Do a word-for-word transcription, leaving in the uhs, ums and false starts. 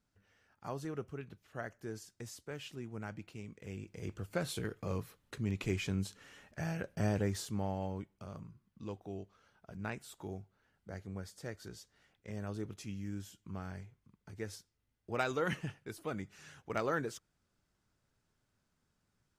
I was able to put it into practice, especially when I became a, a professor of communications at, at a small um, local uh, night school back in West Texas. And I was able to use my, I guess, what I learned, it's funny, what I learned at